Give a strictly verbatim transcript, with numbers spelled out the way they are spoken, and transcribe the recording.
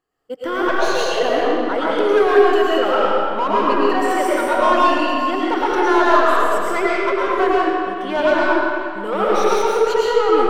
यथा शीघ्रम् I P O इत्यत्र मम मित्रस्य समवाये कियन्तः जनाः सब्स्क्रैब् अकुर्वन् इति अहं न विश्वसितुं शक्नोमि।